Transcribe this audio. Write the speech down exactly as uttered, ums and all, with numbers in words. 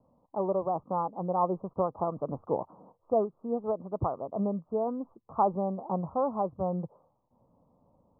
a little restaurant, and then all these historic homes and the school. So she has rented an apartment. And then Jim's cousin and her husband